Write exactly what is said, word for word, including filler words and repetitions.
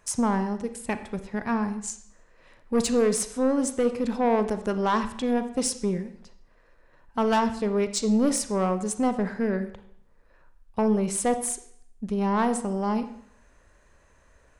smiled except with her eyes, which were as full as they could hold of the laughter of the spirit, a laughter which in this world is never heard, only sets the eyes alight